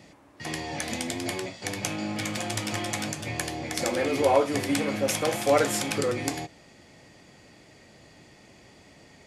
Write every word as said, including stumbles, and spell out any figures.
Se ao menos o áudio e o vídeo não ficasse tão fora de sincronia.